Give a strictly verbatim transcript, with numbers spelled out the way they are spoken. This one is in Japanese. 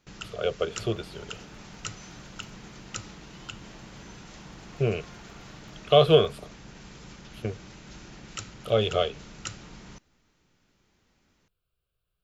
あ、やっぱりそうですよね。うん。あ、そうなんですか。うん。はいはい。